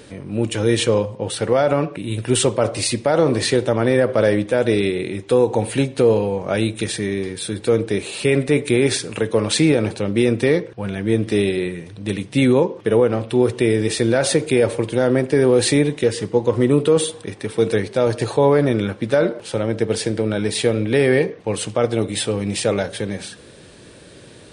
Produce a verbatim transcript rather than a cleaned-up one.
Muchos de ellos observaron, incluso participaron de cierta manera para evitar eh, todo conflicto ahí que se suscitó entre gente que es reconocida en nuestro ambiente o en el ambiente delictivo. Pero bueno, tuvo este desenlace que afortunadamente debo decir que hace pocos minutos este, fue entrevistado este joven en el hospital. Solamente presenta una lesión leve. Por su parte no quiso iniciar las acciones